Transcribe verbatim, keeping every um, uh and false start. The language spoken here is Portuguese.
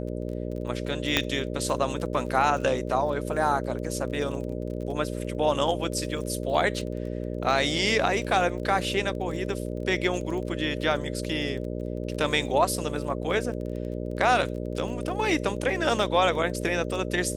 machucando de, de o pessoal dar muita pancada e tal. Aí eu falei, ah, cara, quer saber, eu não vou mais pro futebol não, vou decidir outro esporte. Aí, aí cara, me encaixei na corrida, peguei um grupo de, de amigos que, que também gostam da mesma coisa. Cara, tamo, tamo aí, tamo treinando agora. Agora a gente treina toda terça,